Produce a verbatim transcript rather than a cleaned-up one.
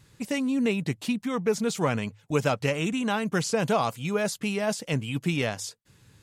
Everything you need to keep your business running with up to eighty-nine percent off U S P S and U P S.